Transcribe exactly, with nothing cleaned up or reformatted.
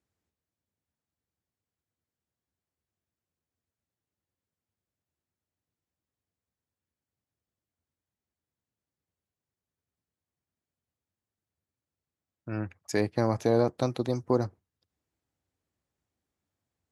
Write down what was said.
Mm, sí, es que no vamos a tener tanto tiempo ahora.